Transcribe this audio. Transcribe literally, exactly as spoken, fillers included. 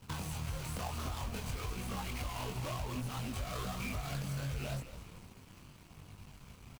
Like all bones under a merciless